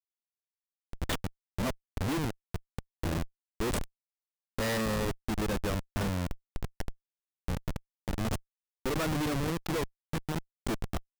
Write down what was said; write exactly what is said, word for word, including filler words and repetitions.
番組のもう一度